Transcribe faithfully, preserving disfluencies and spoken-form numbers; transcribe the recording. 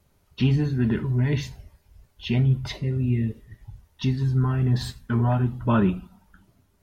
Jesus with raised genitalia, Jesus minus erotic body.